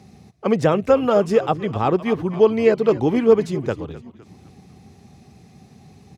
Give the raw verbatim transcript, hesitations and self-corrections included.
আমি জানতাম না যে আপনি ভারতীয় ফুটবল নিয়ে এতটা গভীরভাবে চিন্তা করেন।